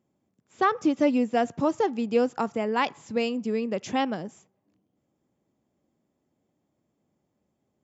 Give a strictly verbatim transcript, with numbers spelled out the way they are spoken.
Some Twitter users posted videos of their lights swaying during the tremors.